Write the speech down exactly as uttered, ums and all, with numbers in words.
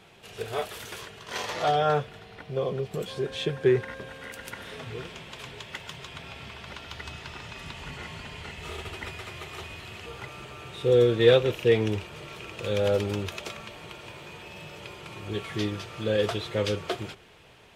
Is it hot? Uh, not as much as it should be. So the other thing um, which we later discovered